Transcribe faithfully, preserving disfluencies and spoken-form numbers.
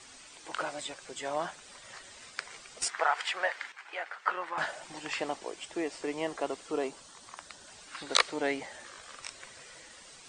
pokazać, jak to działa. Sprawdźmy, jak krowa może się napoić. Tu jest rynienka, do której, do której